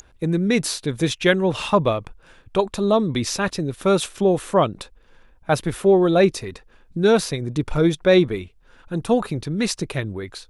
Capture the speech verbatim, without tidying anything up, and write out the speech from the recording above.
In the midst of this general hubbub, Doctor Lumbey sat in the first floor front, as before related, nursing the deposed baby, and talking to Mister Kenwigs.